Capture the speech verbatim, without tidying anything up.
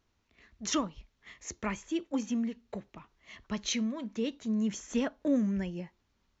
Джой, спроси у землекопа, почему дети не все умные?